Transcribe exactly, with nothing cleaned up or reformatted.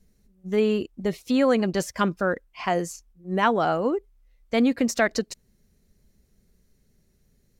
the the feeling of discomfort has mellowed, then you can start to